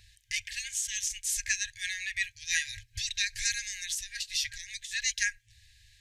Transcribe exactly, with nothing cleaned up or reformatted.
ekran sarsıntısı kadar önemli bir olay var. Burada kahramanlar savaş dışı kalmak üzereyken